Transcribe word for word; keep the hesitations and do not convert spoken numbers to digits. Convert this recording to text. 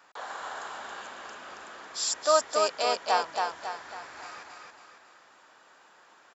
Что ты это?